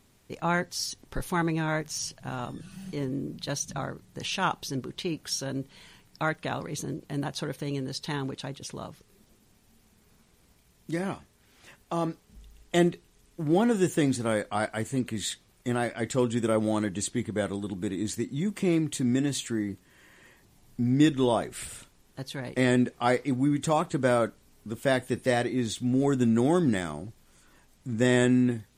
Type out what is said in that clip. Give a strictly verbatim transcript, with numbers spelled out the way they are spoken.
the arts, performing arts, um, in just our the shops and boutiques and art galleries and, and that sort of thing in this town, which I just love. Yeah. Um, and one of the things that I, I, I think is, and I, I told you that I wanted to speak about a little bit, is that you came to ministry midlife. That's right. And I we talked about the fact that that is more the norm now than